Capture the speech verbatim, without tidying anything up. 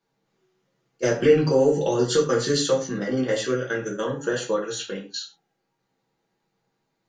Caplin Cove also consists of many natural underground freshwater springs.